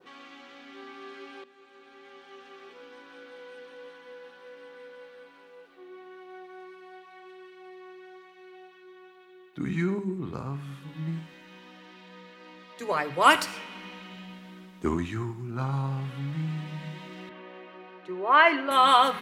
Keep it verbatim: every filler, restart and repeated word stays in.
Do you love me? Do I what? Do you love me? Do I love